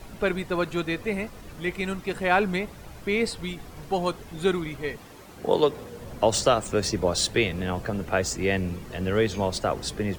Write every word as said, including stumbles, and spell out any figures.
पर भी तवज्जो देते हैं, लेकिन उनके ख्याल में पेस भी बहुत ज़रूरी है। Well, look, I'll start firstly by spin and I'll come to pace at the end, and the reason why I'll start with spin is